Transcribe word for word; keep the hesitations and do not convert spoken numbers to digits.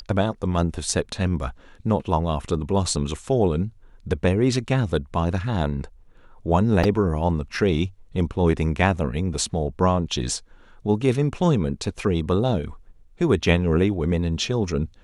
About the month of September, not long after the blossoms are fallen, the berries are gathered by the hand. One labourer on the tree, employed in gathering the small branches, will give employment to three below, who are generally women and children,